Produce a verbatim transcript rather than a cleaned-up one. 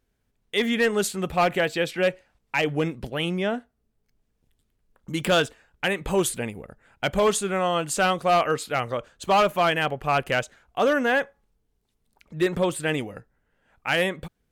If you didn't listen to the podcast yesterday, I wouldn't blame you because I didn't post it anywhere. I posted it on SoundCloud or SoundCloud, Spotify and Apple Podcasts. Other than that, didn't post it anywhere. I didn't